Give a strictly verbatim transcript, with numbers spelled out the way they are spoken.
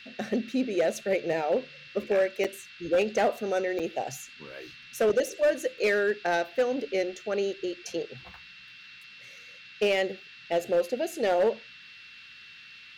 on P B S right now before yeah. it gets yanked out from underneath us. Right. So this was aired, uh, filmed in twenty eighteen. And as most of us know,